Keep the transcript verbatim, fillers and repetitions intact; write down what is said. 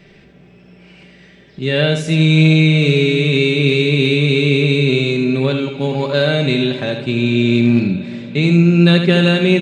ياسين والقرآن الحكيم إنك لمن